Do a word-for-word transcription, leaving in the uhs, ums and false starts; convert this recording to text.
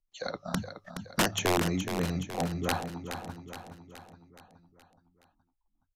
کردن نه چگونگی به این عمره